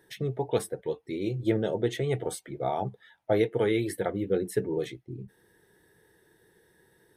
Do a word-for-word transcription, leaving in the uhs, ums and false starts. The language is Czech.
Roční pokles teploty jim neobyčejně prospívá a je pro jejich zdraví velice důležitý.